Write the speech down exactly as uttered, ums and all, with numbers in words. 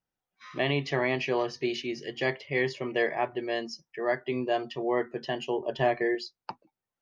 Many tarantula species eject hairs from their abdomens, directing them toward potential attackers.